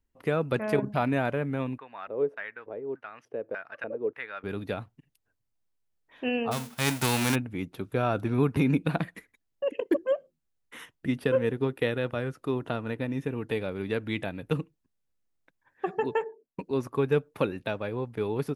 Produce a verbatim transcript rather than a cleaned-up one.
क्या बच्चे हाँ। उठाने आ रहे हैं, मैं उनको मार रहा हूँ साइड हो भाई, वो डांस स्टेप है, अचानक उठेगा अभी, रुक जा। हम्म। अब भाई दो मिनट बीत चुके हैं, आदमी उठ ही नहीं रहा है। टीचर मेरे को कह रहा है भाई उसको उठा, मैंने कहा नहीं सर उठेगा अभी, रुक जा बीट आने तो। उ, उसको जब पलटा भाई वो बेहोश